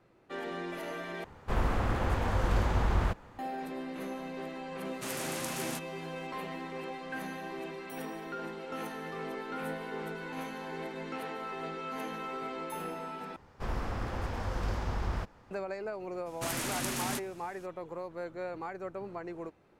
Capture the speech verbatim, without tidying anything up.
இந்த விலையில் உங்களுக்கு வாங்கிக்கலாம். அதே மாடி மாடி தோட்டம் க்ரோ பேக்கு மாடி தோட்டமும் பண்ணி கொடுக்கும்.